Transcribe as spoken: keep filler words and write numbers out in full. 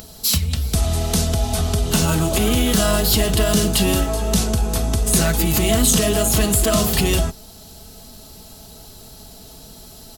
Hallo Ela, ich hätte einen Tipp. Sag wie wär's, stell das Fenster auf Kipp.